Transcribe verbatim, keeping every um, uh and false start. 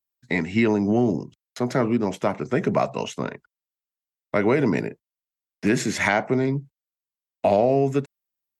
and healing wounds. Sometimes we don't stop to think about those things. Like, wait a minute, this is happening all the time.